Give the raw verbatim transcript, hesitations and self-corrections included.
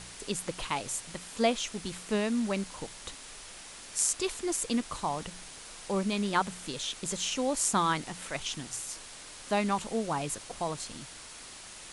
is the case, the flesh will be firm when cooked. Stiffness in a cod or in any other fish is a sure sign of freshness, though not always of quality.